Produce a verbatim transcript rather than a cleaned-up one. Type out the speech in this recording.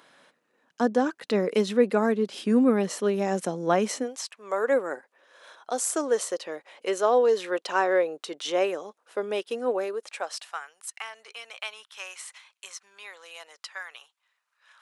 A doctor is regarded humorously as a licensed murderer. A solicitor is always retiring to jail for making away with trust funds, and in any case is merely an attorney.